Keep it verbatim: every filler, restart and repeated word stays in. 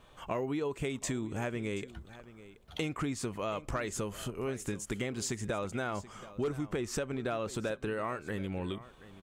Are we okay to having a increase of uh, price? So, for instance, the games are sixty dollars now. What if we pay seventy dollars so that there aren't any more loot?